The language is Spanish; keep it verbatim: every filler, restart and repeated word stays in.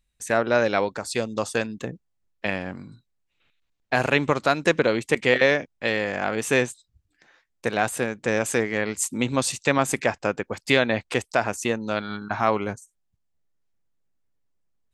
se habla de la vocación docente. Em, es re importante, pero viste que eh, a veces te la hace, te hace que el mismo sistema hace que hasta te cuestiones qué estás haciendo en las aulas.